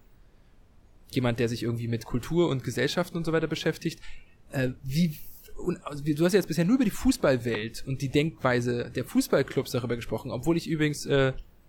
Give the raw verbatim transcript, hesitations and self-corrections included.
jemand, der sich irgendwie mit Kultur und Gesellschaft und so weiter beschäftigt. Äh, wie und, also, du hast ja jetzt bisher nur über die Fußballwelt und die Denkweise der Fußballclubs darüber gesprochen, obwohl ich übrigens äh,